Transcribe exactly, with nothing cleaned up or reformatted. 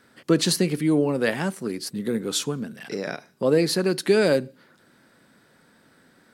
But just think if you were one of the athletes, you're going to go swim in that. Yeah. Well, they said it's good.